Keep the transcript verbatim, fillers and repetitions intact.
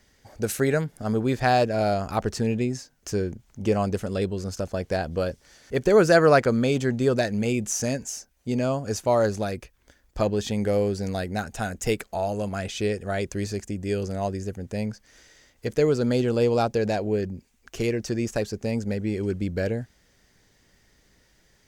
the freedom. I mean, we've had uh, opportunities to get on different labels and stuff like that. But if there was ever like a major deal that made sense, you know, as far as like publishing goes and like not trying to take all of my shit, right? three sixty deals and all these different things. If there was a major label out there that would cater to these types of things, maybe it would be better.